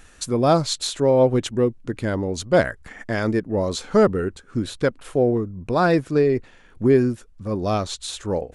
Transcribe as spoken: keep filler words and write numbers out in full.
the last straw which broke the camel's back, and it was Herbert who stepped forward blithely with the last straw.